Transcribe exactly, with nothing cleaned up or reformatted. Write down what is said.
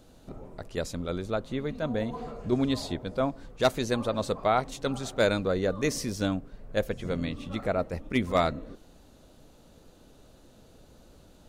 aqui a Assembleia Legislativa e também do município. Então, já fizemos a nossa parte, estamos esperando aí a decisão, efetivamente, de caráter privado